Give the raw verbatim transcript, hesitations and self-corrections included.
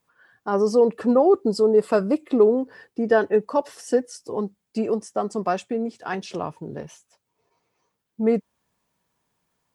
Also, so 'n Knoten, so 'ne Verwicklung, die dann im Kopf sitzt und die uns dann zum Beispiel nicht einschlafen lässt. Mit